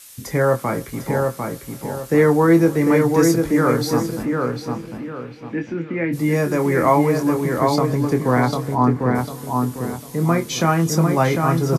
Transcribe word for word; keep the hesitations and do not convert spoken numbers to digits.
Terrify people. Terrify people. They are worried that they might disappear or something. Or something. This is the idea that we are always looking for something to grasp on. Grasp on. It might shine some light onto the